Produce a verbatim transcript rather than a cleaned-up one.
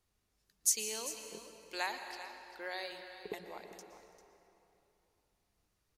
Teal, black, gray, and white.